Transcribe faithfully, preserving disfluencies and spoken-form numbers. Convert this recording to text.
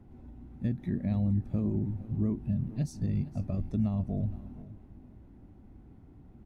Edgar Allan Poe wrote an essay about the novel.